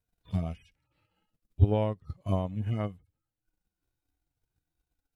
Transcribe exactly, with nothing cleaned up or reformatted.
hash blog. Um, we have